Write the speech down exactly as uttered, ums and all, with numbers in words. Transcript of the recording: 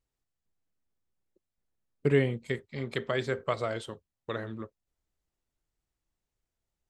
Pero ¿en qué, en qué países pasa eso, por ejemplo?